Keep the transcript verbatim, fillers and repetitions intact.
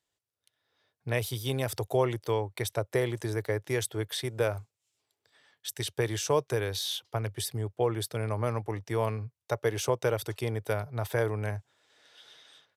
να έχει γίνει αυτοκόλλητο και στα τέλη της δεκαετίας του εξήντα στις περισσότερες πανεπιστημίου πόλεις των Ηνωμένων Πολιτειών τα περισσότερα αυτοκίνητα να φέρουν